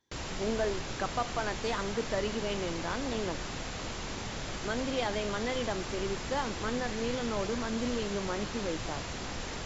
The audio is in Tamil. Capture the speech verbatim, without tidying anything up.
உங்கள் கப்பப்பணத்தை அங்கு தருகிறேன் என்றான் நீலன். மந்திரி அதை மன்னரிடம் தெரிவிக்க மன்னர் நீலனோடு மந்திரியையும் அனுப்பி வைத்தார்.